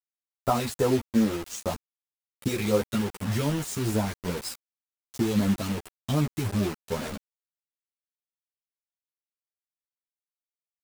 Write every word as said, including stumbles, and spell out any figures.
Taistelukuussa. Kirjoittanut John C. Zachles. Suomentanut Antti Hulkkonen.